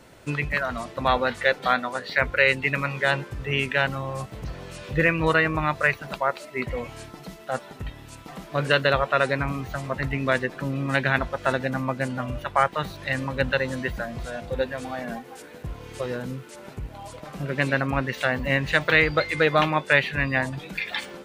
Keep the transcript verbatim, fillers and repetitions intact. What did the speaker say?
Hindi kayo ano, tumawad kahit paano kasi syempre hindi naman gan di gano hindi rin mura yung mga price ng sapatos dito. At magdadala ka talaga ng isang matinding budget kung naghahanap ka talaga ng magandang sapatos and maganda rin yung design. So yan, tulad ng mga yan. So yan, ang gaganda ng mga design and syempre iba-iba ang mga presyo na yan.